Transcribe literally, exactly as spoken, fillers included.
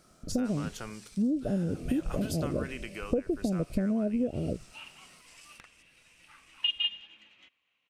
It's that much. I'm, man, I'm just not ready to go there for South Carolina.